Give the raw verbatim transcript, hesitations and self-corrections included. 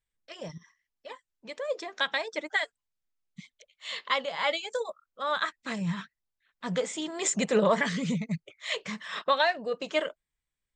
Iya, ya gitu aja, Kakaknya cerita adik adiknya tuh, eee, apa ya, agak sinis gitu loh orangnya. Ka makanya gue pikir